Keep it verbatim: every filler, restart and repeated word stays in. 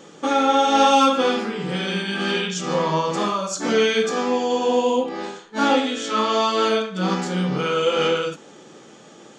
Have every age brought us great hope, how you shine down to earth.